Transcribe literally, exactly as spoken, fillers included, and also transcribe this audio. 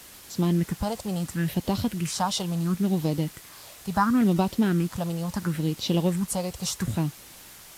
זמן מקפלת מינית ומפתחת גישה של מיניות מרובדת. דיברנו על מבט מעמיק למיניות הגברית, שלרוב מוצגת כשטוחה.